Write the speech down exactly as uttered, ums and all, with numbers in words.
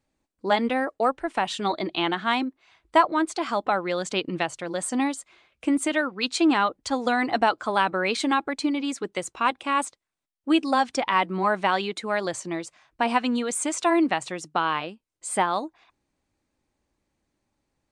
lender, or professional in Anaheim that wants to help our real estate investor listeners, consider reaching out to learn about collaboration opportunities with this podcast. We'd love to add more value to our listeners by having you assist our investors buy, sell,